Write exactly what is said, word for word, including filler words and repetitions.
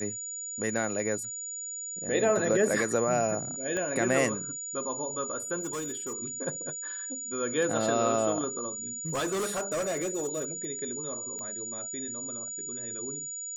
ايه بعيدا عن الاجازه؟ بعيد يعني عن انت دلوقتي الاجازه. الاجازه بقى بعيد عن الاجازه كمان. ببقى ببقى فوق- ببقى ستاند باي للشغل. ببقى جاهز عشان لو الشغل اه. طلبني. وعايز اقول لك حتى وانا اجازه والله ممكن يكلموني واروح لهم عادي، هم عارفين ان هم لو احتاجوني هيلاقوني.